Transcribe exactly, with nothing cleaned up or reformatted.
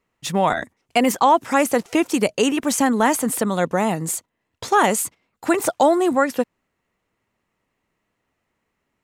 more. And is all priced at fifty to eighty percent less than similar brands. Plus, Quince only works with